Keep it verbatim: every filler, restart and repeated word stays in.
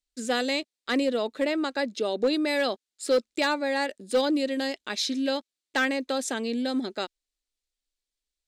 जालें आनी रोखडें म्हाका जॉबूय मेळ्ळो सो त्या वेळार जो निर्णय आशिल्लो ताणें तो सांगिल्लो म्हाका